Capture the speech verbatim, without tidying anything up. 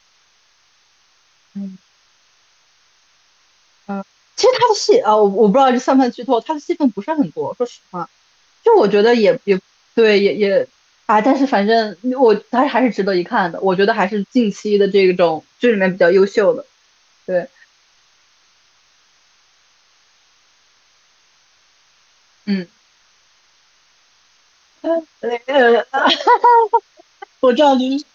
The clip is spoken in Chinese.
嗯呃，其实他的戏啊，我我不知道这算不算剧透，他的戏份不是很多，说实话，就我觉得也也对，也也啊，但是反正我他还是值得一看的，我觉得还是近期的这种剧里面比较优秀的，对，嗯，呃呃，我知道你